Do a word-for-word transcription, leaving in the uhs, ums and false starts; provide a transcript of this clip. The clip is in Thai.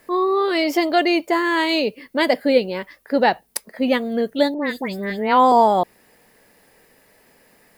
โอ๊ย ฉันก็ดีใจ ไม่ แต่คืออย่างเงี้ย คือแบบ คือยังนึกเรื่องงานแต่งงานไม่ออก